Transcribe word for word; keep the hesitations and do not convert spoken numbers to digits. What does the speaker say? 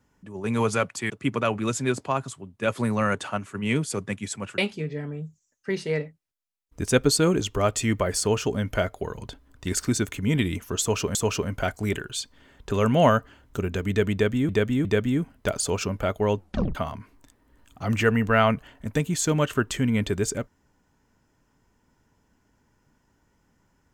Duolingo is up to. The people that will be listening to this podcast will definitely learn a ton from you. So thank you so much for Thank you, Jeremy. Appreciate it. This episode is brought to you by Social Impact World, the exclusive community for social and social impact leaders. To learn more, go to w w w dot social impact world dot com. I'm Jeremy Brown, and thank you so much for tuning into this episode.